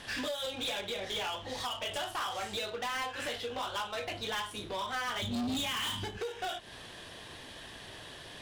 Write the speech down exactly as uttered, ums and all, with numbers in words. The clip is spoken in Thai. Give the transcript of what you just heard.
มึงเดี๋ยวเดี๋ยวเดี๋ยวกูขอเป็นเจ้าสาววันเดียวกูได้กูใส่ชุดหมอนลำไว้แต่กีฬาสี่ม.ห้าอะไรเงี้ย